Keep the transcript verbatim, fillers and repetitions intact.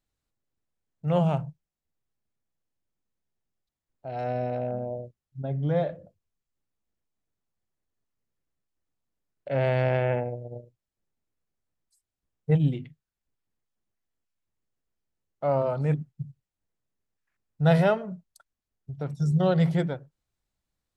نهى. آه نجلاء. آه نيلي. اه نيل. نغم. انت بتزنقني كده.